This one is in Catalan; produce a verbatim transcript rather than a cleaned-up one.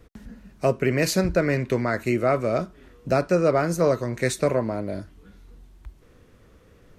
El primer assentament humà que hi va haver data d'abans de la conquesta romana.